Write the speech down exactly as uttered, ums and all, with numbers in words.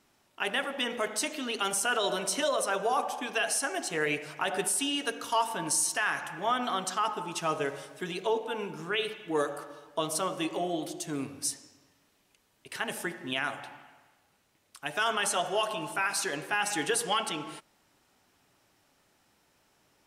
I'd never been particularly unsettled until, as I walked through that cemetery, I could see the coffins stacked one on top of each other through the open grate work on some of the old tombs. It kind of freaked me out. I found myself walking faster and faster, just wanting